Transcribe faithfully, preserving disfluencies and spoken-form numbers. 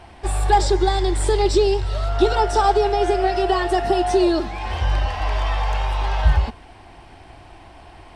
Special blend and synergy. Give it up to all the amazing reggae bands that play to you.